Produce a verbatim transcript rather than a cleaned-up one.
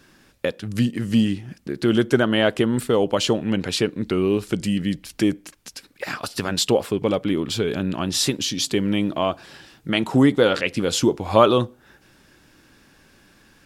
at vi, vi, det er jo lidt det der med at gennemføre operationen, men patienten døde, fordi vi, det, ja, det var en stor fodboldoplevelse og en, og en sindssyg stemning, og man kunne ikke være rigtig være sur på holdet.